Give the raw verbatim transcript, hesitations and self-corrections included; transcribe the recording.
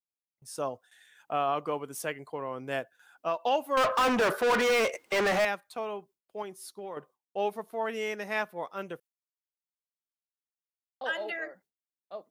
So uh, I'll go with the second quarter on that. Uh, over under forty-eight and a half total points scored. Over forty-eight and a half or under? Oh, under. Over. Oh,